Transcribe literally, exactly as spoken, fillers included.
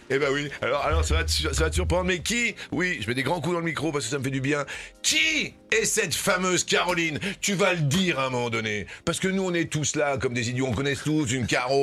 Eh ben oui, alors, alors ça, va te, ça va te surprendre, mais qui, oui, je mets des grands coups dans le micro parce que ça me fait du bien, qui est cette fameuse Caroline? Tu vas le dire à un moment donné, parce que nous on est tous là comme des idiots, on connaît tous une Caro.